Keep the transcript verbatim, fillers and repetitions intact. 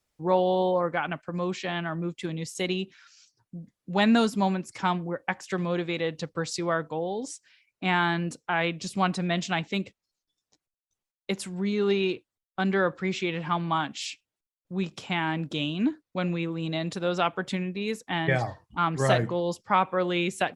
role or gotten a promotion or moved to a new city. When those moments come, we're extra motivated to pursue our goals. And I just want to mention, I think it's really underappreciated how much we can gain when we lean into those opportunities and yeah, um, right. set goals properly, set